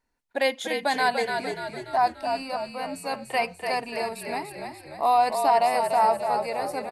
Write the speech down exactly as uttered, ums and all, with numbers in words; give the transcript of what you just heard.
spreadsheet बना लेती हूँ ताकि अपन सब ट्रैक कर ले उसमें और सारा हिसाब वगैरह सब